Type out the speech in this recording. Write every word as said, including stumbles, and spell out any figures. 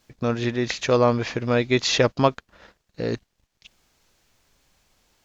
teknolojiyle iç içe olan bir firmaya geçiş yapmak e,